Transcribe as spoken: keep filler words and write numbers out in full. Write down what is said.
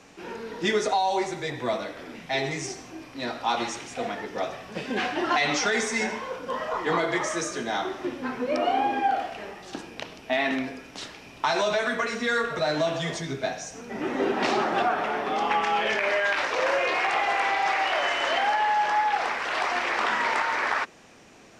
He was always a big brother, and he's, you know, obviously still my big brother. And Tracy, you're my big sister now. And I love everybody here, but I love you two the best.